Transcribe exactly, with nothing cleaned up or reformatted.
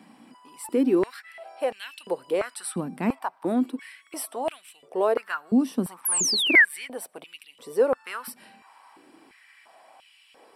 Exterior, Renato Borghetti e sua gaita ponto misturam folclore gaúcho às influências trazidas por imigrantes europeus